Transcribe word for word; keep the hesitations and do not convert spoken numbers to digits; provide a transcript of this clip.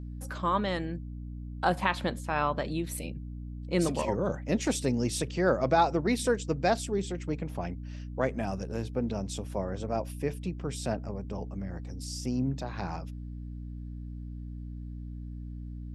common attachment style that you've seen in the secure. world? Interestingly secure. About the research, the best research we can find right now that has been done so far is about fifty percent of adult Americans seem to have